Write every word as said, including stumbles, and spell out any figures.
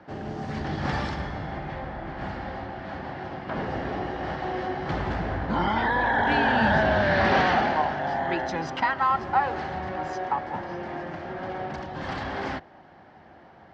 Creatures cannot hope to stop us.